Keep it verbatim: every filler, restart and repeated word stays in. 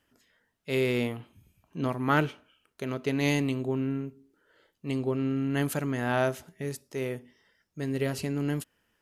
eh, normal, que no tiene ningún, ninguna enfermedad, este, vendría siendo una enfermedad